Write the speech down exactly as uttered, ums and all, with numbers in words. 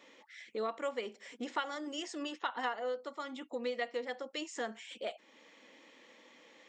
Eu aproveito. E falando nisso, me fa ah, eu tô falando de comida que eu já tô pensando, eh